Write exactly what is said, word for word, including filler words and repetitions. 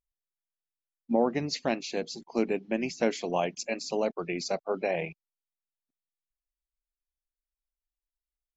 Morgan's friendships included many socialites and celebrities of her day.